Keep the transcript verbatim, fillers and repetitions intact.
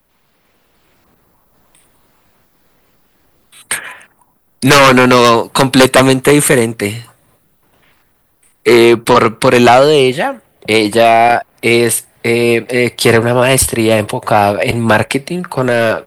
No, no, no, completamente diferente. Eh, por, por el lado de ella, ella es, eh, eh, quiere una maestría enfocada en marketing con, ah,